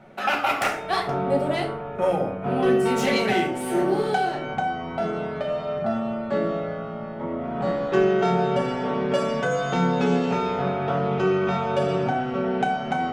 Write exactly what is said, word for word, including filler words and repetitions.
あ、メドレー？おう、ジブリ。すごい。